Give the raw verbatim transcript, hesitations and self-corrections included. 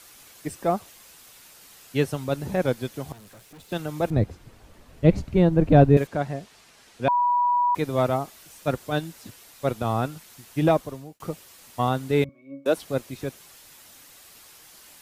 किसका? ये संबंध है रजत चौहान का। क्वेश्चन नंबर नेक्स्ट नेक्स्ट के अंदर क्या दे रखा है? के द्वारा सरपंच, प्रधान, जिला प्रमुख मानदेय में दस प्रतिशत